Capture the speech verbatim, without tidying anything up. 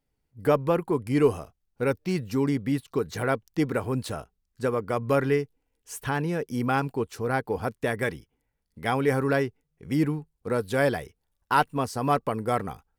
गब्बरको गिरोह र ती जोडीबिचको झडप तीव्र हुन्छ जब गब्बरले स्थानीय इमामको छोराको हत्या गरी गाउँलेहरूलाई वीरु र जयलाई आत्मसमर्पण गर्न